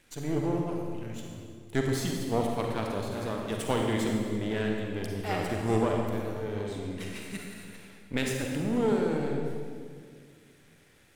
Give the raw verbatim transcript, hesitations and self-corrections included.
Så vi håber, at vi løser det. Det er jo præcis vores podcast også. Altså, jeg tror, I løser mere end hvad vi gør. Det håber jeg ikke. Mads, er du... Øh